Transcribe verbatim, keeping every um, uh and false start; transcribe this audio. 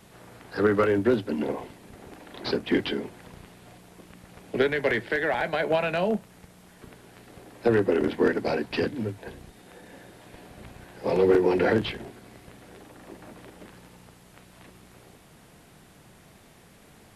Everybody in Brisbane knew, except you two. Well, did anybody figure I might want to know? Everybody was worried about it, kid, but... well, nobody wanted to hurt you.